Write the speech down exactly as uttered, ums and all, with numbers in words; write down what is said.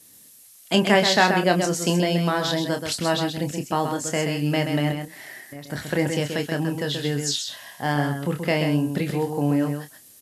encaixar, digamos assim, na imagem da personagem principal da série Mad Men. Esta referência é feita muitas vezes uh, por quem privou com ele.